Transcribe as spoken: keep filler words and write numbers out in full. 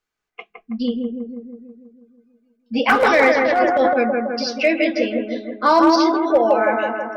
The, the emperor is responsible for distributing alms to the poor.